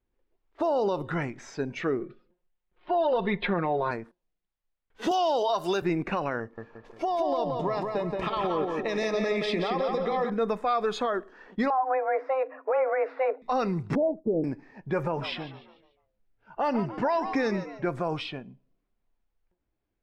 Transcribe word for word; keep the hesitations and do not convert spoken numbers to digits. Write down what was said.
full of grace and truth, full of eternal life, full of living color, full of breath and power and animation, out of the garden of the Father's heart. You know what we receive? We receive unbroken devotion. Unbroken devotion.